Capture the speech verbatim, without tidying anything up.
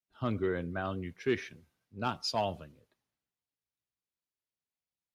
hunger and malnutrition, not solving it.